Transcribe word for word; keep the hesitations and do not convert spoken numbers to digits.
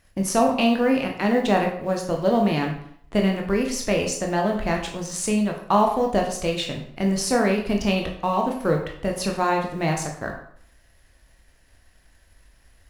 And so angry and energetic was the little man that in a brief space the melon patch was a scene of awful devastation, and the surrey contained all the fruit that survived the massacre.